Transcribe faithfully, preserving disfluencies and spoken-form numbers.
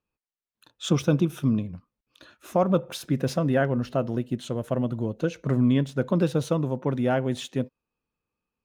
Substantivo feminino. Forma de precipitação de água no estado líquido sob a forma de gotas, provenientes da condensação do vapor de água existente.